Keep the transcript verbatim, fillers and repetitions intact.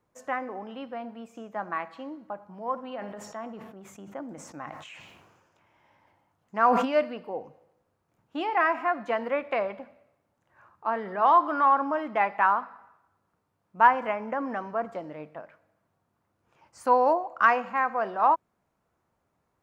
understand only when we see the matching, but more we understand if we see the mismatch. Now here we go. Here I have generated a log normal data by random number generator. So I have a log